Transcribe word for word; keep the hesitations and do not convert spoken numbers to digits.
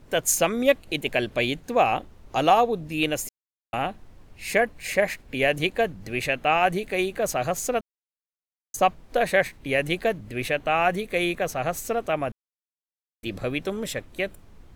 तत् सम्यक् इति कल्पयित्वा अलावुद्दीनस्य षट्षष्ट्यधिकद्विशताधिकैकसहस्र सप्तषष्ट्यधिकद्विशताधिकैकसहस्रतम भवितुं शक्यते।